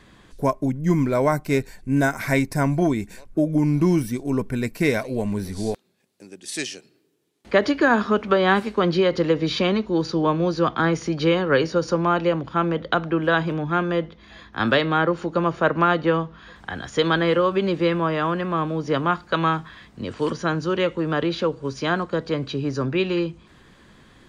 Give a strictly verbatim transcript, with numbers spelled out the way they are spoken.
kwa ujumla wake na haitambui ugunduzi ulopelekea uamuzi huo. Katika hotuba yake kwa njia ya televisheni kuhusu uamuzi wa I C J, Rais wa Somalia Mohamed Abdullahi Mohamed, ambaye maarufu kama Farmajo, anasema Nairobi ni vyema yaone maamuzi ya mahakama ni fursa nzuri ya kuimarisha uhusiano kati ya nchi hizo mbili.